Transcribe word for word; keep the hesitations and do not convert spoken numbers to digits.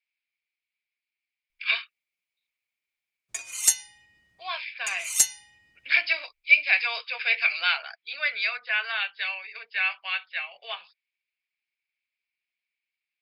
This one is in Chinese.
哇塞，那就听起来就就非常辣了，因为你又加辣椒又加花椒，哇！